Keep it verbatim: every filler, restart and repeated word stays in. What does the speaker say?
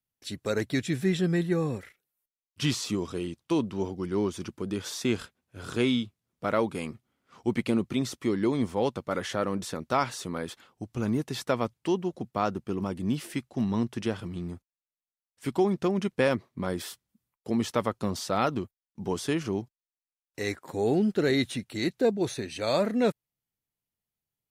para que eu te veja melhor, disse o rei, todo orgulhoso de poder ser rei para alguém. O pequeno príncipe olhou em volta para achar onde sentar-se, mas o planeta estava todo ocupado pelo magnífico manto de arminho. Ficou então de pé, mas, como estava cansado, bocejou. É contra a etiqueta bocejar na